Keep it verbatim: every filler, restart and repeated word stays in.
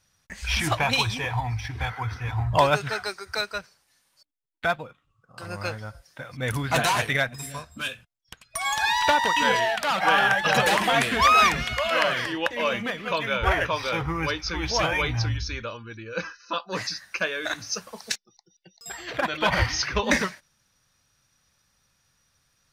Shoot, Fat Boy, stay at home. Shoot, Fat Boy, stay at home. Oh, that's go, go, go, go, go. Fat Boy. Go, go, go. go. Man, who's that? I think I. Fat Boy. Congo, Congo. Wait till you see. Wait till you see that on video. Fat Boy just K O'd himself. And then let him score.